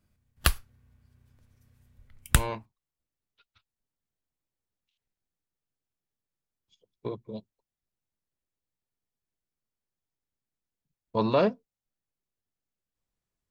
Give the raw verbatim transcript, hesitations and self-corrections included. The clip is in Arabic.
مم. أوكي. والله.